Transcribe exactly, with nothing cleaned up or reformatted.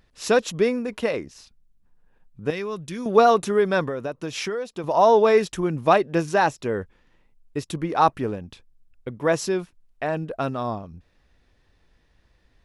Such being the case, they will do well to remember that the surest of all ways to invite disaster is to be opulent, aggressive, and unarmed.